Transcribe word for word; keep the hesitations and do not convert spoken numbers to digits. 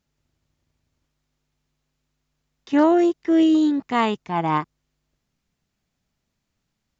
教育委員会から